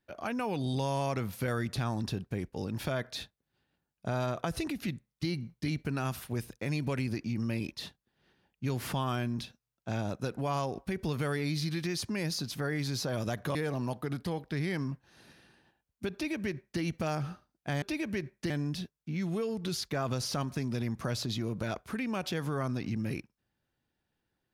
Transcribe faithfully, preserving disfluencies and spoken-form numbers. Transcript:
I know a lot of very talented people. In fact, uh, I think if you dig deep enough with anybody that you meet, you'll find uh, that while people are very easy to dismiss, it's very easy to say, oh, that guy, I'm not going to talk to him. But dig a bit deeper and dig a bit and you will discover something that impresses you about pretty much everyone that you meet.